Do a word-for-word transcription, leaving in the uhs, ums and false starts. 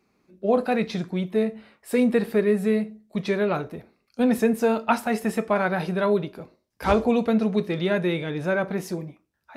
oricare circuite să interfereze cu celelalte. În esență, asta este separarea hidraulică. Calculul pentru butelia de egalizare a presiunii.